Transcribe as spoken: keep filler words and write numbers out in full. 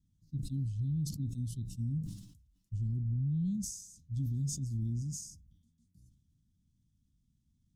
Só que eu já expliquei isso aqui já algumas diversas vezes.